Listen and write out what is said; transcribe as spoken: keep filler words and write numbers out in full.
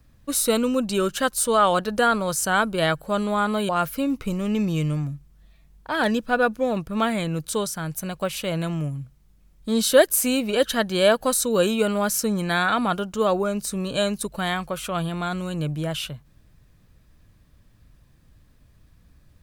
Usua no mu de otwa to a odeda no saa bea ko no ano yɛ afempinu ne mienu mu a nipa bɛbɔ mpem ahanu to santene kɔhwɛ na mu. Nhyira T V atwa de ɛkɔso wɔ yiyo no aso nyinaa ama dodo a wantumi antu kwan ankɔhwɛ ɔhema no anya bi ahwɛ.